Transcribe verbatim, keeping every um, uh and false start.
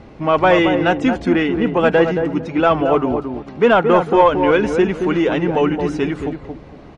Kumabaye Natif Touré ni Bagadaji dugutigila mɔgɔ don bena dɔ fɔ Noël seli foli ani Maulidi seli fo